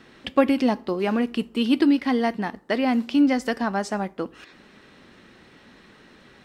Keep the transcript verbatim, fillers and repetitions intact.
चटपटीत लागतो, यामुळे कितीही तुम्ही खाल्लात ना तरी आणखीन जास्त खावासा वाटतो.